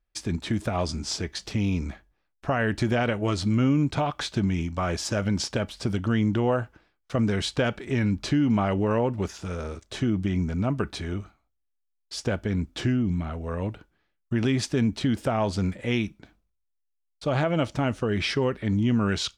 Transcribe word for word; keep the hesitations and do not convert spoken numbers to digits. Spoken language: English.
in two thousand sixteen. Prior to that, it was Moon Talks to Me by Seven Steps to the Green Door, from their Step Into My World, with the two being the number two. Step Into My World, released in two thousand eight. So I have enough time for a short and humorous